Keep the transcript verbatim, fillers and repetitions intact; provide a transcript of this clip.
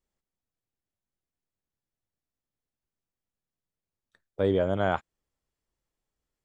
طيب يعني انا